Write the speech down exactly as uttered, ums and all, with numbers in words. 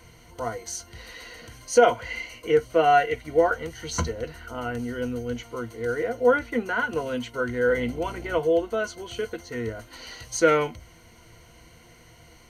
price. So if uh, if you are interested uh, and you're in the Lynchburg area, or if you're not in the Lynchburg area and you want to get a hold of us, we'll ship it to you. So